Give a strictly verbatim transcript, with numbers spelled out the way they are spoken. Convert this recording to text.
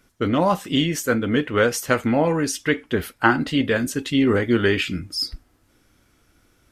The Northeast and the Midwest have more restrictive anti-density regulations.